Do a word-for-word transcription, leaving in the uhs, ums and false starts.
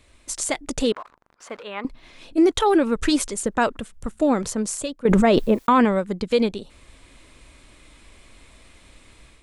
"Set the table," said Anne, in the tone of a priestess about to perform some sacred rite in honor of a divinity.